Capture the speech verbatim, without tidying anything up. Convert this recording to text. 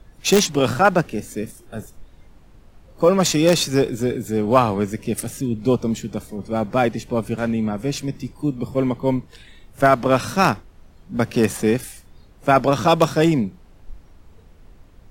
כשיש ברכה בכסף, אז כל מה שיש זה, זה, זה וואו, איזה כיף, הסעודות המשותפות, והבית יש פה אווירה נעימה, ויש מתיקות בכל מקום, והברכה בכסף, והברכה בחיים.